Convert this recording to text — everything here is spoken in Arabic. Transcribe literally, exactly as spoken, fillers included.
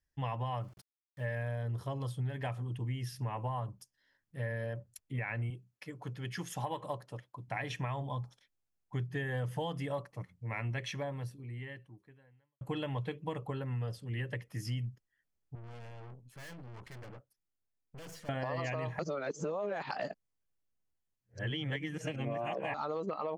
مع بعض، آه نخلص ونرجع في الأتوبيس مع بعض. آه يعني ك- كنت بتشوف صحابك أكتر، كنت عايش معاهم أكتر، كنت فاضي أكتر، ما عندكش بقى مسؤوليات وكده. إنما كل ما تكبر كل ما مسؤولياتك تزيد، وفاهم وكده بقى. بس اه فيعني صراحة الحاجة بس هو بيح- ليه ما أجي مثلا. انا انا